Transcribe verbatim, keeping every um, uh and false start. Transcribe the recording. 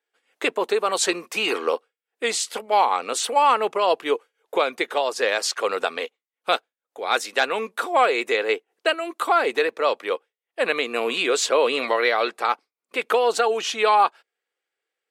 che potevano sentirlo. E suono, suono proprio. Quante cose escono da me. Ah, quasi da non credere, da non credere proprio. E nemmeno io so in realtà che cosa uscirà.